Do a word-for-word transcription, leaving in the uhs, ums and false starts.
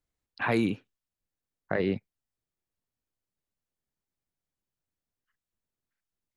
حقيقي. حقيقي.